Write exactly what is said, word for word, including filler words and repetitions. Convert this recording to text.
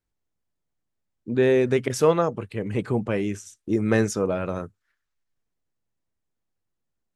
¿De, de qué zona? Porque México es un país inmenso, la verdad.